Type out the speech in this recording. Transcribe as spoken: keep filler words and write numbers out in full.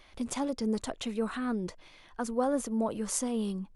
I can tell it in the touch of your hand, as well as in what you're saying.